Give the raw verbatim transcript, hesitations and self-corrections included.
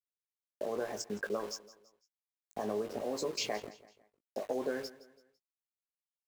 the order has been closed. And we can also check the orders